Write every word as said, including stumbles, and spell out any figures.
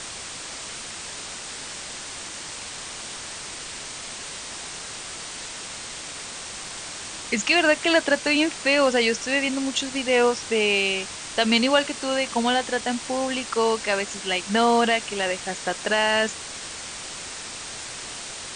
Es que verdad que la trata bien feo, o sea, yo estuve viendo muchos videos de, también igual que tú, de cómo la trata en público, que a veces la ignora, que la deja hasta atrás.